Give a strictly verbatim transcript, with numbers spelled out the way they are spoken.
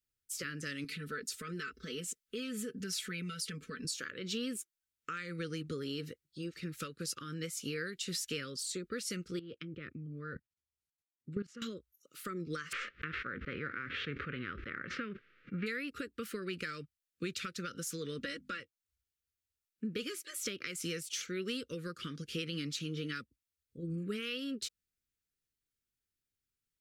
stands out and converts from that place is the three most important strategies I really believe you can focus on this year to scale super simply and get more results from less effort that you're actually putting out there. So very quick before we go, we talked about this a little bit, but biggest mistake I see is truly overcomplicating and changing up way too